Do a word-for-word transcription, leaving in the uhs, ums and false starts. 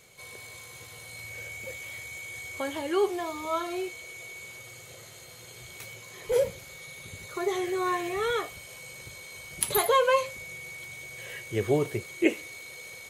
ขอถ่ายรูปหน่อยขอถ่ายหน่อยอ่ะถ่ายได้ไหมอย่าพูดสิ